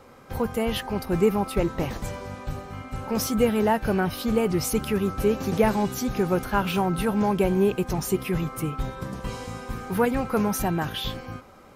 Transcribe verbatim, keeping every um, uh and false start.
protège contre d'éventuelles pertes. Considérez-la comme un filet de sécurité qui garantit que votre argent durement gagné est en sécurité. Voyons comment ça marche.